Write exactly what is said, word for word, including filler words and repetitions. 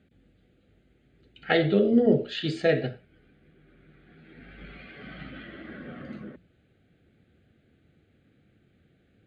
I don't know, she said.